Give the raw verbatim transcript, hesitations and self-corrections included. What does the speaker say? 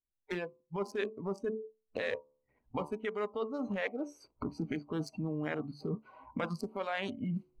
Você, você, é, você quebrou todas as regras, porque você fez coisas que não eram do seu. Mas você foi lá e,